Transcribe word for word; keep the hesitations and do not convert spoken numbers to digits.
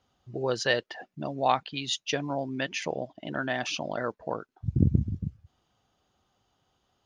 was at Milwaukee's General Mitchell International Airport.